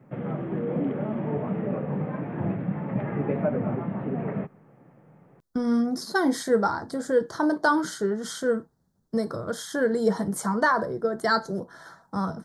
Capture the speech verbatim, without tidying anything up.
嗯，算是吧，就是他们当时是那个势力很强大的一个家族，嗯、呃，